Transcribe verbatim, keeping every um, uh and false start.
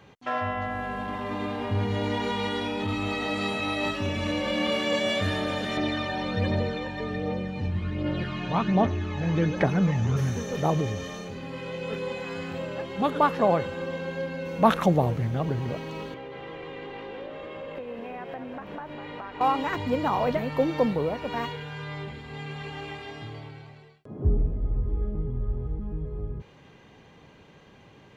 Bác mất, nhân dân cả miền Nam đau buồn. Mất bác rồi, bác không vào miền Nam được nữa. Khi nghe tin bác mất, bà con ấp Vĩnh Hội đấy cúng cơm bữa cho bác.